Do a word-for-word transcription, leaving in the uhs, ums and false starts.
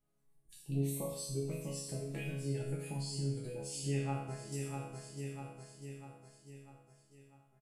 Les forces de Batista perdirent l'offensive de la Sierra Sierra Sierra Sierra Sierra Sierra.